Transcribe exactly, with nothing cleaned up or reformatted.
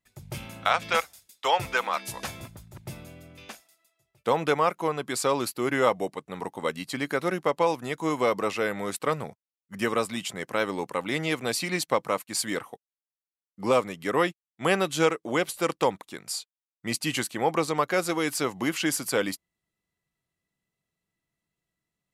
Автор Том ДеМарко. Том ДеМарко написал историю об опытном руководителе, который попал в некую воображаемую страну, где в различные правила управления вносились поправки сверху. Главный герой — менеджер Уэбстер Томпкинс. Мистическим образом оказывается в бывшей социалистической